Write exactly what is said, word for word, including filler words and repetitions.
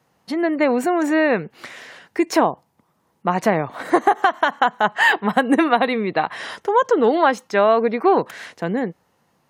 맛있는데 웃음 웃음. 그쵸? 맞아요. 맞는 말입니다. 토마토 너무 맛있죠. 그리고 저는